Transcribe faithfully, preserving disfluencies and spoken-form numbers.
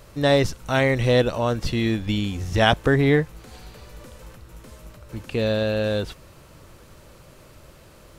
nice iron head onto the zapper here, because